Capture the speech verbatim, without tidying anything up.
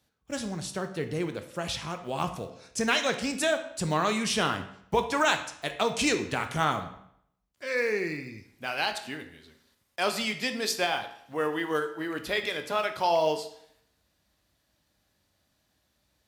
Who doesn't want to start their day with a fresh, hot waffle? Tonight, La Quinta, tomorrow you shine. Book direct at L Q dot com. Hey! Now that's queuing music. L Z, you did miss that, where we were we were taking a ton of calls.